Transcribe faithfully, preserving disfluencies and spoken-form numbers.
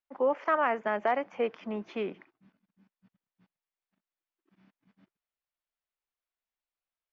گفتم از نظر تکنیکی.